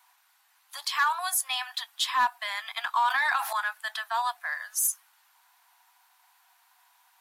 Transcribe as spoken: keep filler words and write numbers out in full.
The town was named Chapin in honor of one of the developers.